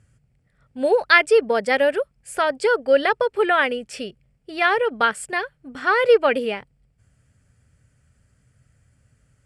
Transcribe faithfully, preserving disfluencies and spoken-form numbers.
ମୁଁ ଆଜି ବଜାରରୁ ସଜ ଗୋଲାପ ଫୁଲ ଆଣିଛି । ୟା'ର ବାସ୍ନା ଭାରି ବଢ଼ିଆ ।